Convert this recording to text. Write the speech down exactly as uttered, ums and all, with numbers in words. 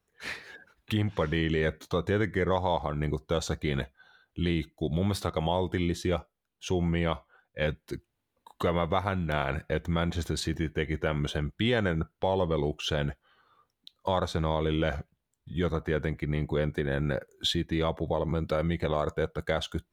kimppadiili, että tota, tietenkin rahahan niin kuin tässäkin liikkuu. Mun mielestä aika maltillisia summia, että kyllä mä vähän näen, että Manchester City teki tämmöisen pienen palveluksen Arsenalille, jota tietenkin niin kuin entinen City-apuvalmentaja Mikel Arteta käskytti